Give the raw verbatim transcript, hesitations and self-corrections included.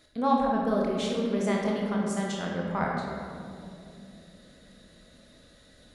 In all probability, she would resent any condescension on your part.